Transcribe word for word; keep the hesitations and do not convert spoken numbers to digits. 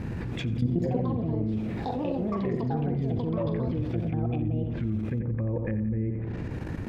to think about and make